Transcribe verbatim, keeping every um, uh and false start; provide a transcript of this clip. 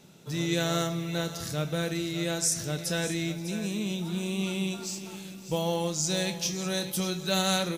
دیم نت خبری از خطری نیست، با ذکر تو در